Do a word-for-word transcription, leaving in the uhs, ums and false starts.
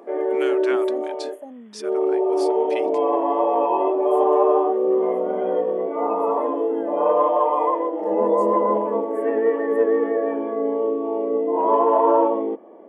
No doubt of it, said I with some pique.